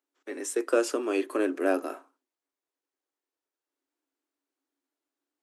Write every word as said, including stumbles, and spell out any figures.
En este caso me voy a ir con el Braga.